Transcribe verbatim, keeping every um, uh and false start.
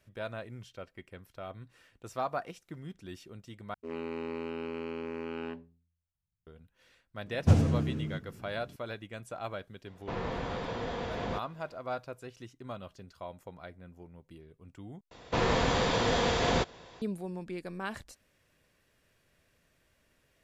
Berner Innenstadt gekämpft haben. Das war aber echt gemütlich und die Gemeinde... Mein Dad hat es aber weniger gefeiert, weil er die ganze Arbeit mit dem Wohnmobil hatte. Meine Mom hat aber tatsächlich immer noch den Traum vom eigenen Wohnmobil. Und du? Im Wohnmobil gemacht.